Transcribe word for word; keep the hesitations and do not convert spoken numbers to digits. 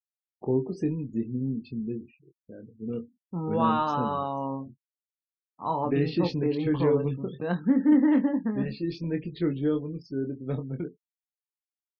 Korku senin zihninin içinde yaşıyor. Yani bunu wow. Abi beş yaşındaki çocuğa bunu beş yaşındaki çocuğa bunu söyledi, ben böyle